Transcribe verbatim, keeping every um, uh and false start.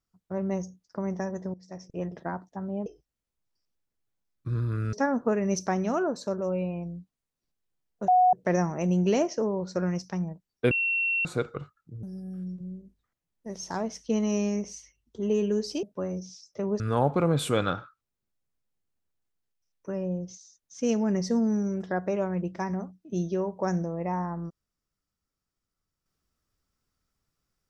A ver, me comentas que te gusta así el rap también. Mm. ¿Está mejor en español o solo en... o, perdón, en inglés o solo en español? Ser, pero... mm, ¿sabes quién es Lil Uzi? Pues te gusta. No, pero me suena. Pues sí, bueno, es un rapero americano y yo cuando era